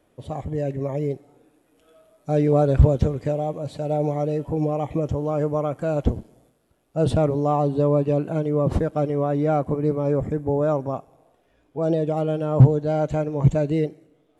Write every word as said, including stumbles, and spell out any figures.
وصحبه أجمعين. أيها الإخوة الكرام، السلام عليكم ورحمة الله وبركاته. أسأل الله عز وجل أن يوفقني وإياكم لما يحب ويرضى، وأن يجعلنا هداة مهتدين،